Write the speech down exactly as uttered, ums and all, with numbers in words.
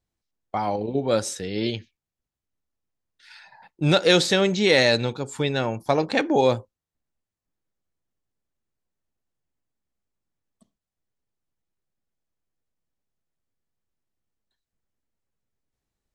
Paoba, sei. Não, eu sei onde é, nunca fui não. Falam que é boa.